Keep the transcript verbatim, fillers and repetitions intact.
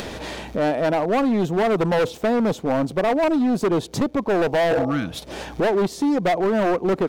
And, and I want to use one of the most famous ones, but I want to use it as typical of all the rest. What we see about, we're going to look at